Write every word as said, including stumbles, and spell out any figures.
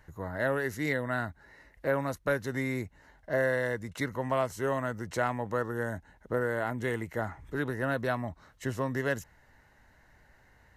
Qua. È, sì, è una, è una specie di, eh, di circonvallazione, diciamo, per, per Angelica, perché noi abbiamo, ci sono diversi